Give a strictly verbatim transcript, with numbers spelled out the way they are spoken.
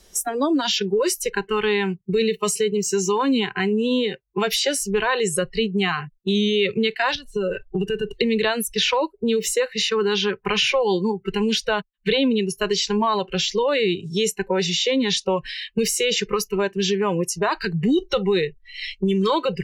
В основном наши гости, которые были в последнем сезоне, они вообще собирались за три дня. И мне кажется, вот этот эмигрантский шок не у всех еще даже прошел, ну, потому что времени достаточно мало прошло, и есть такое ощущение, что мы все еще просто в этом живем. У тебя как будто бы немного